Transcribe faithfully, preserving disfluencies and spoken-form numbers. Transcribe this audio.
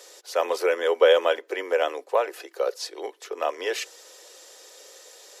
Samozrejme, obaja mali primeranú kvalifikáciu, čo nám je